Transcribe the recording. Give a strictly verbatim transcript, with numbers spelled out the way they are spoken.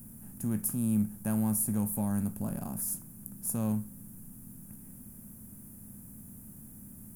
to a team that wants to go far in the playoffs. So